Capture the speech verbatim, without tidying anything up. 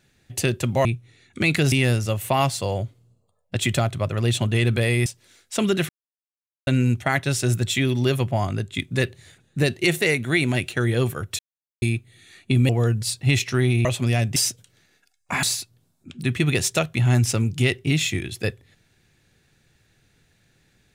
to, to borrow, I mean, because he is a fossil that you talked about, the relational database, some of the different practices that you live upon, that you, that, that if they agree might carry over to the, you make words, history, or some of the ideas. Do people get stuck behind some Git issues that